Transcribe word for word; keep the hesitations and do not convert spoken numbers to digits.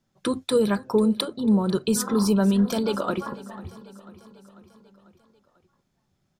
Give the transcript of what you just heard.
Tutto il racconto in modo esclusivamente allegorico.